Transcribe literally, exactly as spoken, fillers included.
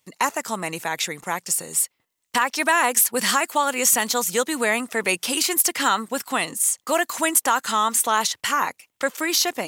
and ethical manufacturing practices. Pack your bags with high-quality essentials you'll be wearing for vacations to come with Quince. Go to quince.com slash pack for free shipping